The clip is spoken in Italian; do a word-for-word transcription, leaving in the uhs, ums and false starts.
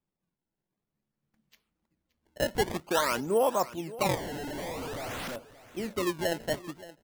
Eccoci qua, nuova puntata dell'Intelligenza